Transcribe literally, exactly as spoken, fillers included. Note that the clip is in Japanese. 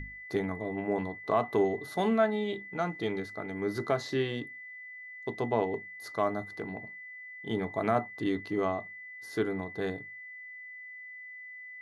ていうのが思うのと、あと、そんなに、なんていうんですかね、難しい言葉を使わなくてもいいのかなっていう気はするので